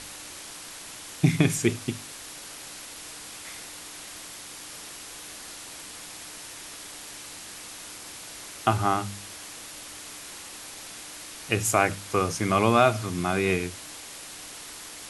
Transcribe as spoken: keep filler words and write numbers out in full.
Sí. Ajá. Exacto. Si no lo das, pues nadie.